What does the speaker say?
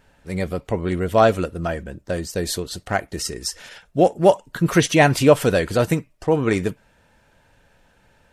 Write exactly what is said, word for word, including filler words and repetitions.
of a probably revival at the moment, those those sorts of practices. What what can Christianity offer, though? Because I think probably the